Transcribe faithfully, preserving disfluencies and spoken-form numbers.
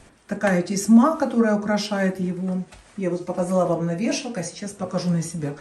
Такая тесьма, которая украшает его. Я вот показала вам на вешалке, а сейчас покажу на себя.